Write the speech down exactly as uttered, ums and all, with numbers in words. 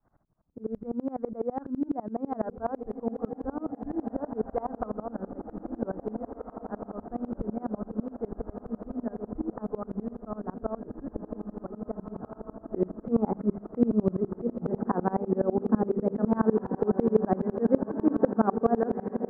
Les aînés avaient d'ailleurs mis la main à la pâte, concoctant plusieurs éclairs pendant leur activité de loisir. Argentin tenait à mentionner que cette activité n'aurait pu avoir lieu sans l'apport de tous les foyers d'arguments. Je tiens à féliciter nos équipes de travail, là, autant les infirmières, les préposés, les agresseurs, tous les types d'emplois, là,